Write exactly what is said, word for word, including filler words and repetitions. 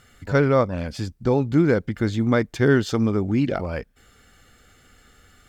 cut it off. Man. Just don't do that because you might tear some of the weed out. Right.